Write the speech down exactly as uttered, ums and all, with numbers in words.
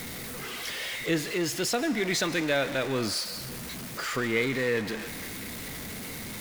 Is is the Southern Beauty something that, that was created